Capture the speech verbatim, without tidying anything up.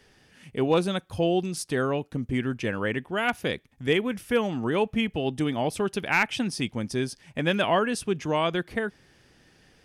It wasn't a cold and sterile computer-generated graphic. They would film real people doing all sorts of action sequences, and then the artists would draw their characters.